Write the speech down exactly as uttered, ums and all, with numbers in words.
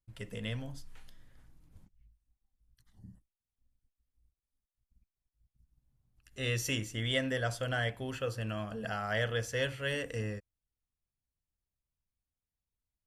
que tenemos. Eh, sí, si bien de la zona de Cuyo, sino la R C R,